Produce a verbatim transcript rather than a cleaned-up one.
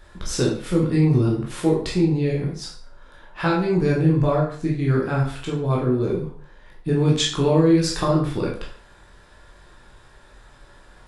Sent from England fourteen years, having then embarked the year after Waterloo, in which glorious conflict